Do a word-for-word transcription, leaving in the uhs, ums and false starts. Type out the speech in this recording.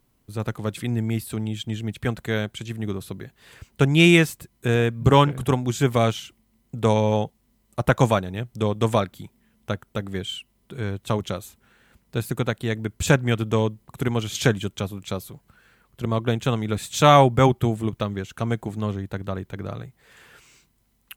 zaatakować w innym miejscu niż, niż mieć piątkę przeciwników do sobie. To nie jest y, broń, okay. którą używasz do atakowania, nie? Do, do walki. Tak, tak wiesz, y, cały czas. To jest tylko taki jakby przedmiot, do, który możesz strzelić od czasu do czasu. Który ma ograniczoną ilość strzał, bełtów lub tam, wiesz, kamyków, noży i tak dalej, i tak dalej.